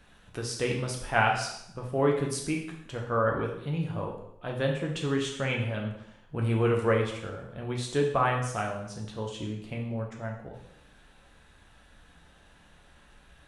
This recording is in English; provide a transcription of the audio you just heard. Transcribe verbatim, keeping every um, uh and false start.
The state must pass before he could speak to her with any hope. I ventured to restrain him when he would have raised her, and we stood by in silence until she became more tranquil.